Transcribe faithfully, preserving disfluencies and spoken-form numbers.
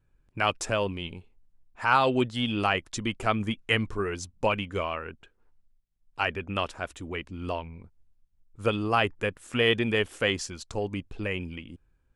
Now tell me, how would ye like to become the Emperor's bodyguard? I did not have to wait long. The light that flared in their faces told me plainly